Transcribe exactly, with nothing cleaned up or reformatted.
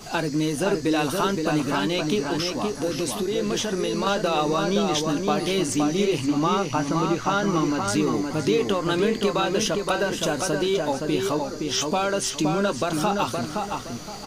ارګنایزر بلال خان په نگرانی کې وشوه. د دستوري مشر ملما د عوامي نېشنل پارټي ضلعي رهنما قاسم علي خان محمدزي و. په دې ټورنمنټ کې بعد شپږ قدر چارصدي او پیښور شپاړس ټیمونه برخه اخلي.